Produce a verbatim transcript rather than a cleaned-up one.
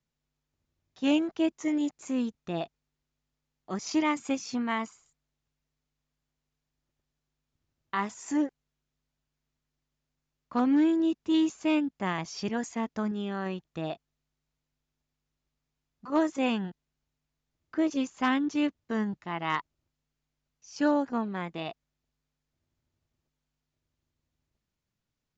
献血についてお知らせします。明日、コミュニティセンター城里において、午前くじさんじゅっぷんから正午まで、